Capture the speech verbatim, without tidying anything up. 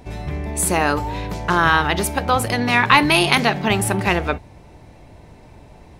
So um, I just put those in there. I may end up putting some kind of a